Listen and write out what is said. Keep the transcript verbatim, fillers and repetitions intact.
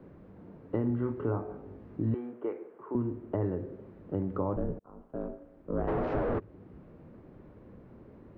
Andrew Clark, Lee Geck-Hoon Ellen, and Gordon Arthur Ransom.